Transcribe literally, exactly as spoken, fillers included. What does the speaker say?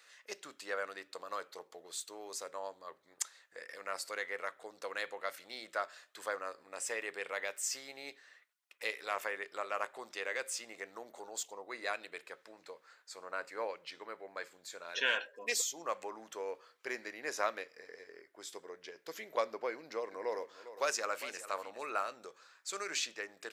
E tutti gli avevano detto: ma no, è troppo costosa, no, ma è una storia che racconta un'epoca finita, tu fai una, una serie per ragazzini e la, fai, la, la racconti ai ragazzini che non conoscono quegli anni perché appunto sono nati oggi, come può mai funzionare? Certo. Nessuno ha voluto prendere in esame eh, questo progetto, fin quando poi un giorno loro, quasi alla fine, quasi stavano alla fine. mollando, sono riusciti a interpretare